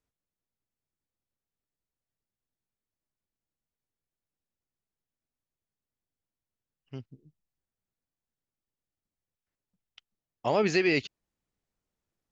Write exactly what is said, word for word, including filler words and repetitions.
Hı. Ama bize bir ekip